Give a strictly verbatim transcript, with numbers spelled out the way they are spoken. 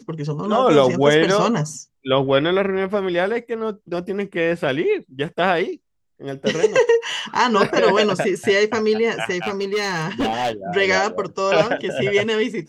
porque somos más No, de lo doscientas bueno, personas. lo bueno en las reuniones familiares es que no, no tienes que salir, ya estás ahí, en el terreno. Ah, no, pero bueno, sí, sí hay familia, sí hay familia Ya, ya, ya, regada por ya. todo lado que sí viene a visitar.